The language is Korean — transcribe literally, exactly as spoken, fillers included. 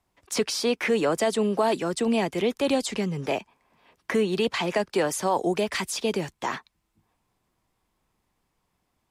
즉시 그 여자종과 여종의 아들을 때려 죽였는데 그 일이 발각되어서 옥에 갇히게 되었다.